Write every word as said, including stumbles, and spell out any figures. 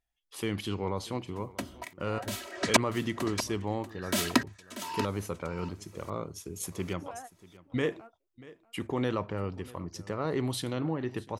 fait une petite relation, tu vois. Euh, Elle m'avait dit que c'est bon, qu'elle avait, qu'elle avait sa période, et cetera. C'est- C'était bien passé. Mais tu connais la période des femmes, et cetera. Émotionnellement, elle n'était pas